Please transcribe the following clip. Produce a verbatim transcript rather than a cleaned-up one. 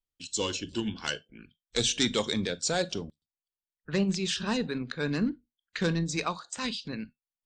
Nicht solche Dummheiten. Es steht doch in der Zeitung. Wenn Sie schreiben können, können Sie auch zeichnen.